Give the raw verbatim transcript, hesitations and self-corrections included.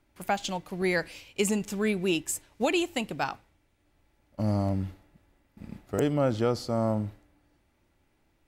professional career is in three weeks. What do you think about? Um, pretty much just um,